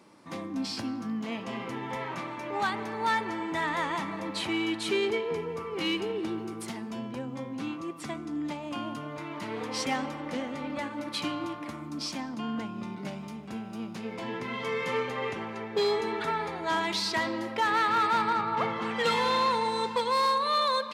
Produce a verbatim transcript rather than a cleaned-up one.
安心嘞，弯弯难，曲曲一层又一层嘞，小哥要去看小妹嘞，不怕山高路